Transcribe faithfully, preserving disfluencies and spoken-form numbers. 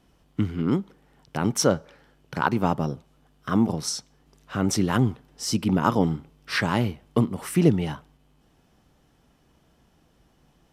Mhm. Tanzer, Tradiwaberl, Ambros, Hansi Lang, Sigi Maron, Schei und noch viele mehr.